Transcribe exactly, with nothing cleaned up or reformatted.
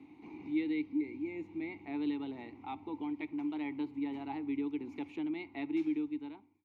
ये देखिए ये इसमें अवेलेबल है। आपको कॉन्टैक्ट नंबर एड्रेस दिया जा रहा है वीडियो के डिस्क्रिप्शन में, एवरी वीडियो की तरह।